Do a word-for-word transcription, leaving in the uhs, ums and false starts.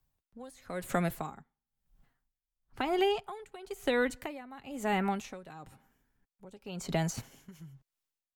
was heard from afar. Finally, on twenty-third, Kayama Eizaemon showed up. What a coincidence.